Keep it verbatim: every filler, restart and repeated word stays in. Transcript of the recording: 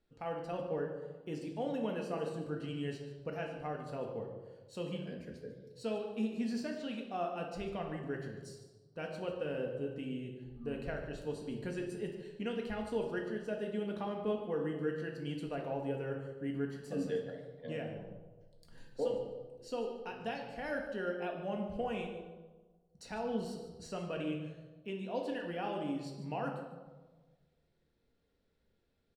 The power to teleport is the only one that's not a super genius, but has the power to teleport. So he interesting. So he, he's essentially a, a take on Reed Richards. That's what the the the, the character is supposed to be, because it's it's you know the Council of Richards that they do in the comic book where Reed Richards meets with like all the other Reed Richards. That's different. Yeah. yeah. Cool. So so uh, that character at one point tells somebody in the alternate realities, Mark